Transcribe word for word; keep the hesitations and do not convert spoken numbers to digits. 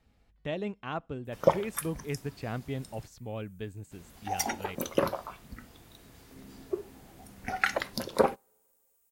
telling Apple that Facebook is the champion of small businesses. Yeah, right.